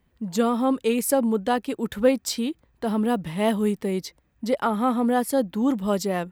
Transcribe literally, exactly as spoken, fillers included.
जँ हम एहि सब मुद्दाकेँ उठबैत छी तऽ हमरा भय होइत अछि जे अहाँ हमरासँ दूर भऽ जायब।